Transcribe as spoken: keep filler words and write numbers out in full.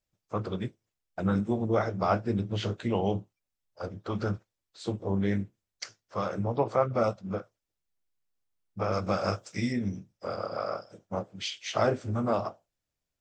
الفتره دي. انا اليوم الواحد بعدي ال اتناشر كيلو اهو التوتال الصبح وليل. فالموضوع فعلا بقى بقى, بقى, بقى تقيل. بقى مش مش عارف ان انا